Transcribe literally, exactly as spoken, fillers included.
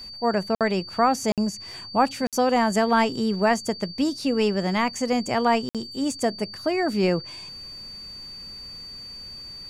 Port Authority crossings. Watch for slowdowns L I E west at the B Q E with an accident. L I E east at the Clearview.